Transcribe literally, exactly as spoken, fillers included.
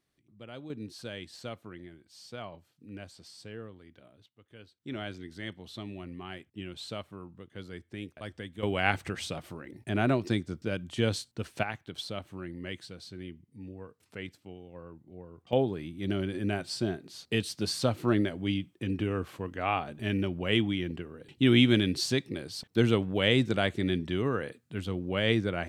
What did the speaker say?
But I wouldn't say suffering in itself necessarily does, because, you know, as an example, someone might, you know, suffer because they think like they go after suffering. And I don't think that that just the fact of suffering makes us any more faithful or, or holy, you know, in, in that sense. It's the suffering that we endure for God and the way we endure it. You know, even in sickness, there's a way that I can endure it. There's a way that I